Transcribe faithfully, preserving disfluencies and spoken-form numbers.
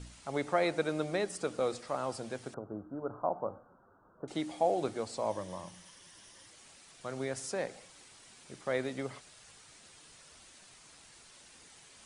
And we pray that in the midst of those trials and difficulties, you would help us to keep hold of your sovereign love. When we are sick, we pray that you